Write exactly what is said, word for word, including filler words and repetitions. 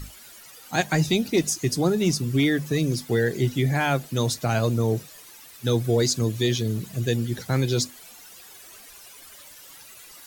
I, I think it's it's one of these weird things where if you have no style, no no voice, no vision, and then you kind of just